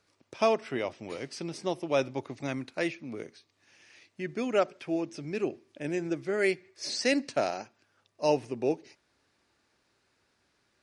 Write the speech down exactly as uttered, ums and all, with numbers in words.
poetry often works, and it's not the way the Book of Lamentation works. You build up towards the middle, and in the very centre of the book